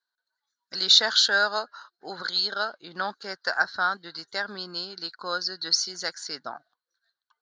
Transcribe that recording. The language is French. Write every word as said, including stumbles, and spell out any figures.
Les chercheurs ouvrirent une enquête afin de déterminer les causes de ces accidents.